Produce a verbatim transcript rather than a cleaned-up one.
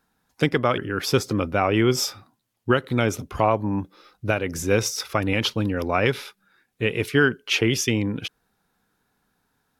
Think about your system of values. Recognize the problem that exists financially in your life. If you're chasing